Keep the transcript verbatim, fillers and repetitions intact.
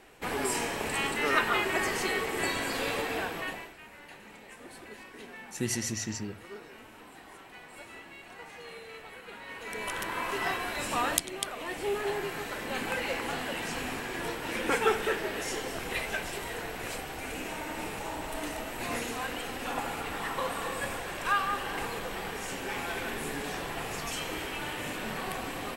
Sì, sì, sì, sì, sì.